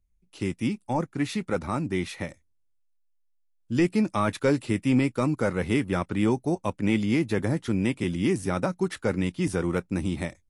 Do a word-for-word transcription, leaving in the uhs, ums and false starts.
खेती और कृषि प्रधान देश है, लेकिन आजकल खेती में कम कर रहे व्यापारियों को अपने लिए जगह चुनने के लिए ज्यादा कुछ करने की जरूरत नहीं है।